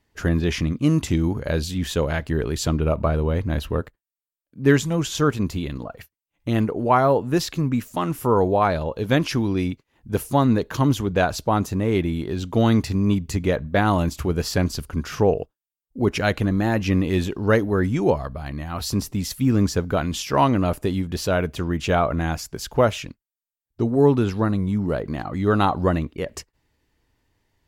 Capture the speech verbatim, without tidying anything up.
transitioning into, as you so accurately summed it up, by the way, nice work, there's no certainty in life. And while this can be fun for a while, eventually the fun that comes with that spontaneity is going to need to get balanced with a sense of control, which I can imagine is right where you are by now, since these feelings have gotten strong enough that you've decided to reach out and ask this question. The world is running you right now. You're not running it.